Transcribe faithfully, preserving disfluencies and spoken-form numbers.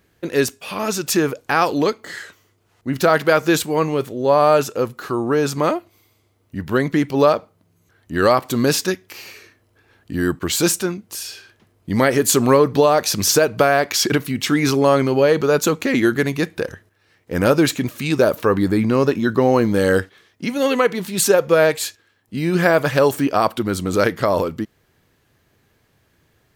Is positive outlook. We've talked about this one with laws of charisma. You bring people up. You're optimistic. You're persistent. You might hit some roadblocks, some setbacks, hit a few trees along the way, but that's okay. You're going to get there. And others can feel that from you. They know that you're going there. Even though there might be a few setbacks, you have a healthy optimism, as I call it.